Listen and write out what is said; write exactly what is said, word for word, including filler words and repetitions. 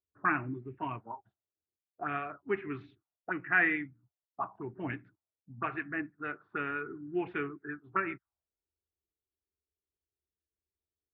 crown of the firebox, uh, which was okay up to a point, but it meant that uh, water, it was very